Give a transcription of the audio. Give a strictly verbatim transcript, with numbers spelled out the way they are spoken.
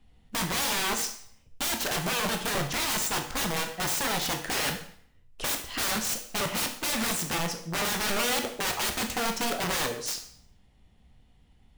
The Browns, each of them became jealously pregnant as soon as she could, kept house and helped their husbands whenever need or opportunity arose.